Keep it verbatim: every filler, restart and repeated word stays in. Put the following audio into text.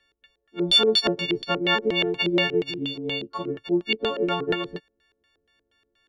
Non sono stati risparmiati neanche gli arredi minimi, come il pulpito e l'organo.